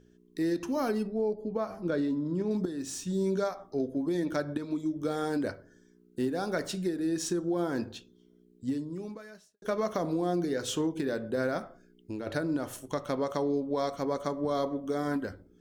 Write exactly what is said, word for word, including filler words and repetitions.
etwalibwa okuba nga ye nnyumba esinga okuba enkadde mu Uganda era nga kigereesebwa nti ye nnyumba ya Ssekabaka Mwanga yasookera ddala nga tannafuuka kabaka w'obwakabaka bwa Buganda.